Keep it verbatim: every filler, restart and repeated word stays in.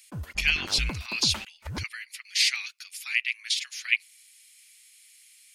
Cal's in the hospital, recovering from the shock of finding Mister Frank